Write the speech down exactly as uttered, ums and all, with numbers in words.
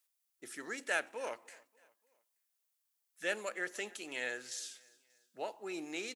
If you read that book, then what you're thinking is, what we need